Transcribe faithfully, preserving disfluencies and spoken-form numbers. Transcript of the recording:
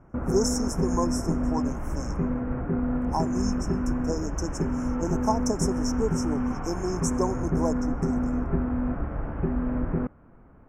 This is the most important thing. I need you to pay attention. In the context of the scripture, it means don't neglect your duty.